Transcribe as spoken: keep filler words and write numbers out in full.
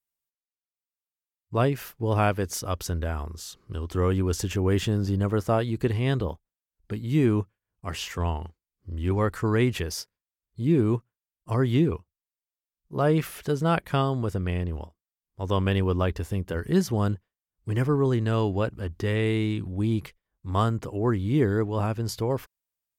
Life will have its ups and downs. It'll throw you with situations you never thought you could handle. But you are strong. You are courageous. You are you. Life does not come with a manual. Although many would like to think there is one, we never really know what a day, week, month, or year will have in store for us.